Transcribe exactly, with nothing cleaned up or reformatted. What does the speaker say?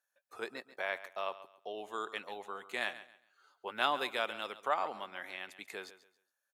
putting it back up over and over again. Well, now they got another problem on their hands because